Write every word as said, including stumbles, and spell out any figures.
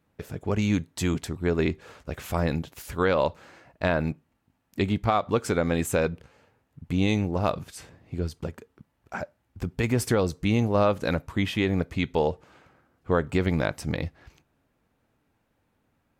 Like, what do you do to really like find thrill? And Iggy Pop looks at him and he said, being loved. He goes like, the biggest thrill is being loved and appreciating the people who are giving that to me.